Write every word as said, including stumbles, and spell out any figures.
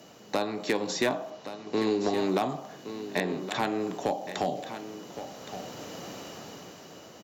Tan Keong Saik, Ng Wong Lam, and Kan Kwok Tong.